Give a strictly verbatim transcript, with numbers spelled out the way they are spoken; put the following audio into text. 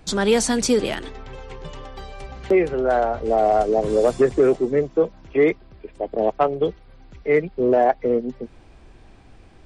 María Sanchidrián. Es la, la, la relevancia de este documento que se está trabajando en la en,